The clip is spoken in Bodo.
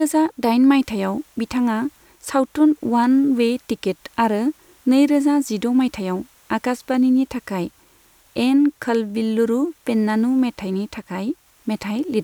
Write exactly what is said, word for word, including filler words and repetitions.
नैरोजा दाइन मायथाइयाव बिथाङा सावथुन उवान वे टिकेट आरो नैरोजा जिद' मायथाइयाव आकाशबाणीनि थाखाय एन खलबिल्लुरु पेन्नानु मेथाइनि थाखाय मेथाइ लिरदोंमोन।